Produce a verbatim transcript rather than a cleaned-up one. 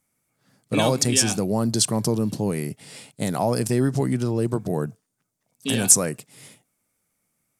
But no, all it takes yeah. is the one disgruntled employee, and all if they report you to the labor board, yeah. and it's like,